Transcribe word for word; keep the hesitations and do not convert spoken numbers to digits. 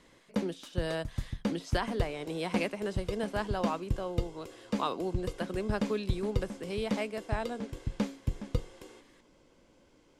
مش مش سهلة، يعني هي حاجات احنا شايفينها سهلة وعبيطة و... وبنستخدمها كل يوم، بس هي حاجة فعلا